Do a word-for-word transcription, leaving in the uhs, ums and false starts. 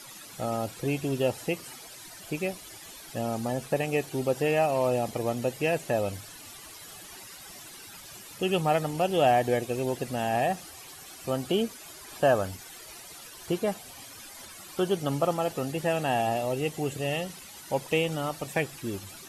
Three to जा six, ठीक है, माइनस करेंगे टू बचेगा और यहाँ पर वन बच गया सेवन। तो जो हमारा नंबर जो आया डिवाइड करके वो कितना आया है ट्वेंटी सेवन, ठीक है। तो जो नंबर हमारा ट्वेंटी सेवन आया है और ये पूछ रहे हैं ऑब्टेन अ परफेक्ट क्यूब,